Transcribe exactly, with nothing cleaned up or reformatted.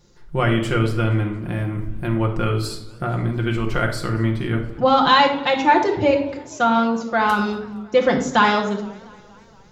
why you chose them and, and, and what those um, individual tracks sort of mean to you. Well, I, I tried to pick songs from different styles of